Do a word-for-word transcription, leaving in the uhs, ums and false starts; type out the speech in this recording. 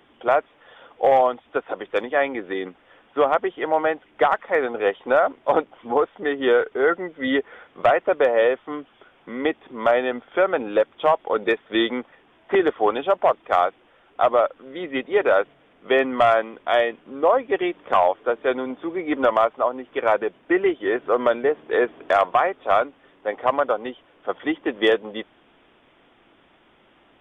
Platz und das habe ich dann nicht eingesehen. So habe ich im Moment gar keinen Rechner und muss mir hier irgendwie weiter behelfen mit meinem Firmenlaptop und deswegen telefonischer Podcast. Aber wie seht ihr das, wenn man ein Neugerät kauft, das ja nun zugegebenermaßen auch nicht gerade billig ist und man lässt es erweitern, dann kann man doch nicht verpflichtet werden, die